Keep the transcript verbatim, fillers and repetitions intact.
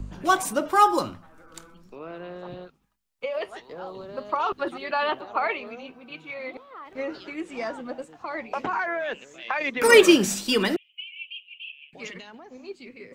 What's the problem? What up? It was, Yo, the problem is you're not at the party. We need we need your your enthusiasm at this party. Papyrus! How you doing? Greetings, human! Here. We need you here.